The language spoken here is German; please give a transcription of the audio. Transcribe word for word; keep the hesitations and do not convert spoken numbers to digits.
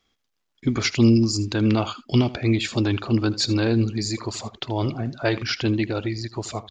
Überstunden sind demnach unabhängig von den konventionellen Risikofaktoren ein eigenständiger Risikofaktor.